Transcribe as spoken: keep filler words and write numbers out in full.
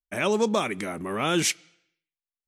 Hell of a bodyguard, Mirage.